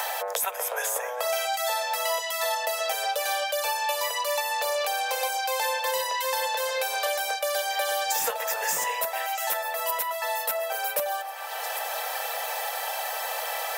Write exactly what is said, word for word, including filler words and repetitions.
Something's missing. Something's missing.